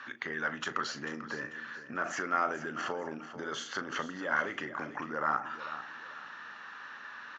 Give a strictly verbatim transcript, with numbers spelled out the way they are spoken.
che è la vicepresidente nazionale del Forum delle associazioni familiari, che concluderà